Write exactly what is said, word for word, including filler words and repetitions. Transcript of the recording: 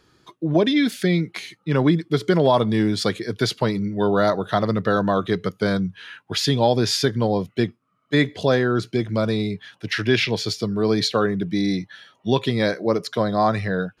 What do you think, you know, we, there's been a lot of news, like at this point where we're at, we're kind of in a bear market, but then we're seeing all this signal of big, big players, big money, the traditional system really starting to be looking at what it's going on here.